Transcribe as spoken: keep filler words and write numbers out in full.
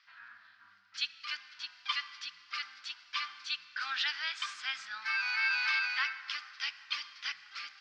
Tic, tic, tic, tic, tic, tic, quand j'avais seize ans. Tac, tac, tac.